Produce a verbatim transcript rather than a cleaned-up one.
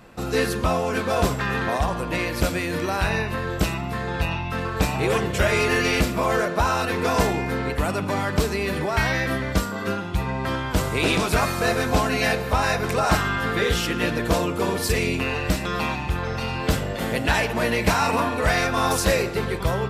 This motorboat all the days of his life. He wouldn't trade it in for a pound of gold. He'd rather part with his wife. He was up every morning at five o'clock, fishing in the cold cold sea. At night when he got home, Grandma said, "Did you go